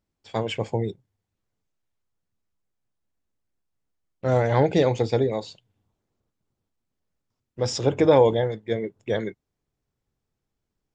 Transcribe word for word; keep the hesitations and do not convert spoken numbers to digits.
فمش مفهومين. آه يعني ممكن يبقى مسلسلين اصلا. بس غير كده هو جامد جامد جامد.